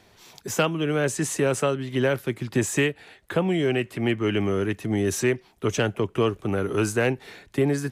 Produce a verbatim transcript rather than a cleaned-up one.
İstanbul Üniversitesi Siyasal Bilgiler Fakültesi Kamu Yönetimi Bölümü öğretim üyesi Doçent Doktor Pınar Özden, Denizli